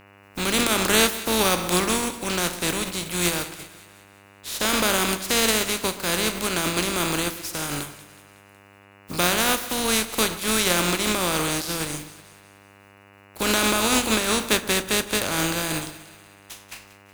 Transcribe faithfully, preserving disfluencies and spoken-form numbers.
Mlima mrefu wa buluu una theluji juu yake. Shamba la mchele liko karibu na mlima mrefu sana. Barafu iko juu ya mlima wa Rwenzori. Kuna mawingu meupe pepepe angani.